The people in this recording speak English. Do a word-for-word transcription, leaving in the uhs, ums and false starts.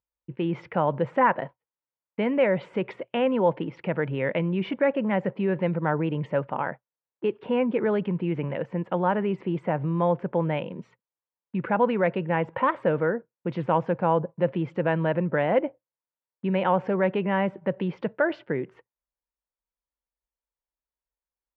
feast called the Sabbath. Then there are six annual feasts covered here, and you should recognize a few of them from our reading so far. It can get really confusing, though, since a lot of these feasts have multiple names. You probably recognize Passover, which is also called the Feast of Unleavened Bread. You may also recognize the Feast of First Fruits,